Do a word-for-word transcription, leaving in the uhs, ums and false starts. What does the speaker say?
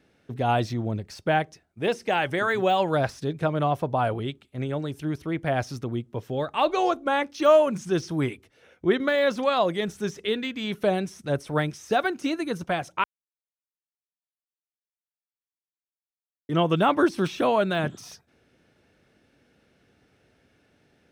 guys you wouldn't expect. This guy very well rested coming off a bye week, and he only threw three passes the week before. I'll go with Mac Jones this week. We may as well against this Indy defense that's ranked seventeenth against the pass. I, you know, the numbers are showing that